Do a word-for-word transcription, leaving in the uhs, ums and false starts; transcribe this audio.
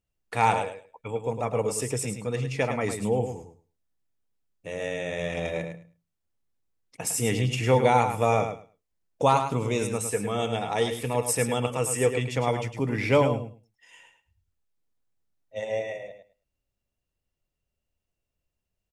Cara, eu vou contar pra você que assim, quando a gente era mais novo, é, assim, a gente jogava quatro vezes na semana, aí final de semana fazia o que a gente chamava de corujão. É,